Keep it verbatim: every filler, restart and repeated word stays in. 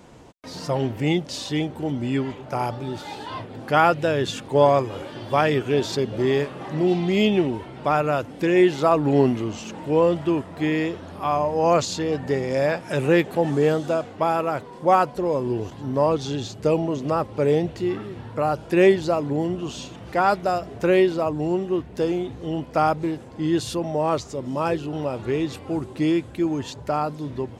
São vinte e cinco mil tablets. Cada escola vai receber, no mínimo, para três alunos, quando que a O C D E recomenda para quatro alunos. Nós estamos na frente para três alunos. Cada três alunos tem um tablet e isso mostra mais uma vez por que que o estado do